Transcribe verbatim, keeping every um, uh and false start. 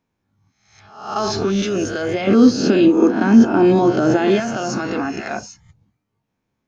Els conjunts de zeros són importants en moltes àrees de les matemàtiques.